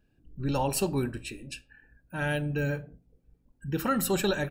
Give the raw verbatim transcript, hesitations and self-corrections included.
will also going to change, and uh, different social activities